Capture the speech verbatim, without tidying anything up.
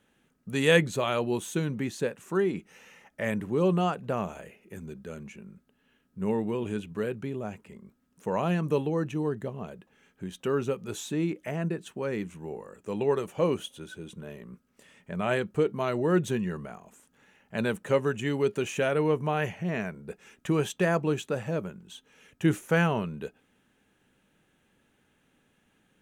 The exile will soon be set free, and will not die in the dungeon, nor will his bread be lacking. For I am the Lord your God, who stirs up the sea and its waves roar. The Lord of hosts is his name. And I have put my words in your mouth, and have covered you with the shadow of my hand, to establish the heavens, to found